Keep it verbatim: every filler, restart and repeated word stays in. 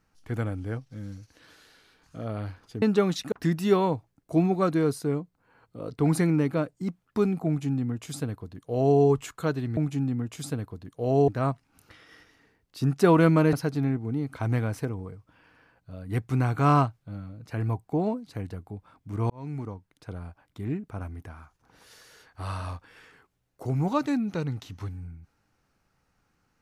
대단한데요. 예. 아, 현정 씨가 드디어 고모가 되었어요. 어, 동생네가 이쁜 공주님을 출산했거든요. 오, 축하드립니다. 공주님을 출산했거든요. 오, 나 진짜 오랜만에 사진을 보니 감회가 새로워요. 어, 예쁜 아가 어, 잘 먹고 잘 자고 무럭무럭 자라길 바랍니다. 아, 고모가 된다는 기분.